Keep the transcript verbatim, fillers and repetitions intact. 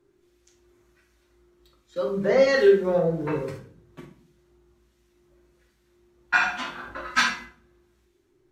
Something bad is wrong with her.